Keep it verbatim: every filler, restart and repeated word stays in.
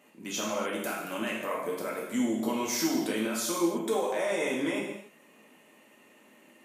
diciamo la verità, non è proprio tra le più conosciute in assoluto, è